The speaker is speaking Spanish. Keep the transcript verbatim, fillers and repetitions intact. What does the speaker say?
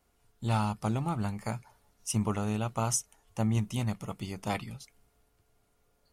La paloma blanca, símbolo de la paz, también tiene propietarios.